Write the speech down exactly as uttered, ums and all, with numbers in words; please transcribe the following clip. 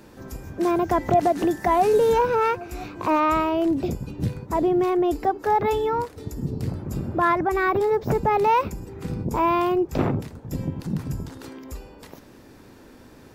मैंने कपड़े बदली कर लिए हैं एंड अभी मैं मेकअप कर रही हूँ, बाल बना रही हूँ सबसे पहले एंड